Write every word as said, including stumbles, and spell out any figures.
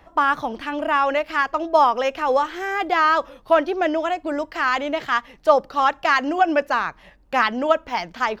ปลาของทางเรานะคะต้องบอกเลยค่ะว่าห้าดาวคนที่มานวดให้คุณลูกค้านี่นะคะจบคอร์สการนวดมาจากการนวดแผนไทย